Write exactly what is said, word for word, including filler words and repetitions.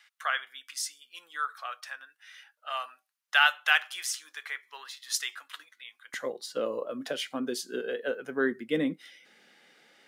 private V P C in your cloud tenant, um, that that gives you the capability to stay completely in control. So um, we touched upon this uh, at the very beginning.